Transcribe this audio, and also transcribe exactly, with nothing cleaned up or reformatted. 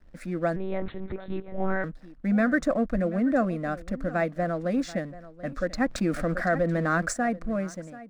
If you run the engine to keep warm, remember to open a window enough to provide ventilation and protect you from carbon monoxide poisoning.